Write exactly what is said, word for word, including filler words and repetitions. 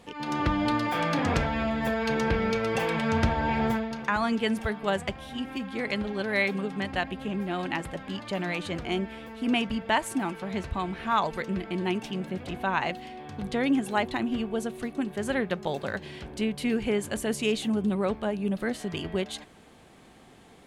Allen Ginsberg was a key figure in the literary movement that became known as the Beat Generation, and he may be best known for his poem Howl, written in nineteen fifty-five. During his lifetime, he was a frequent visitor to Boulder due to his association with Naropa University, which